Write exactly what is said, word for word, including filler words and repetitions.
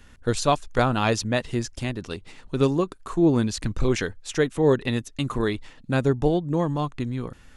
Her soft brown eyes met his candidly, with a look cool in its composure, straightforward in its inquiry, neither bold nor mock demure.